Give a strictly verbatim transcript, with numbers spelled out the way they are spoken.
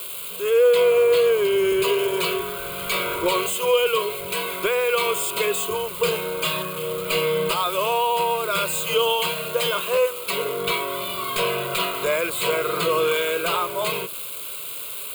Consuelo de los que sufren, adoración de la gente del cerro de la montaña.